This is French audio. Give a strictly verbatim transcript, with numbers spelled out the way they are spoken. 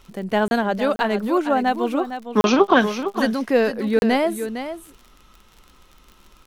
Antenne Terzen Radio, avec vous, Johanna, bonjour. Bonjour. Bonjour. Vous êtes donc euh, lyonnaise. lyonnaise.